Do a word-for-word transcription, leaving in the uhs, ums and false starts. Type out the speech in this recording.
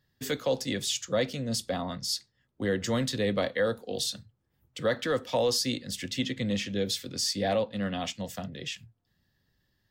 difficulty of striking this balance, we are joined today by Eric Olson, Director of Policy and Strategic Initiatives for the Seattle International Foundation.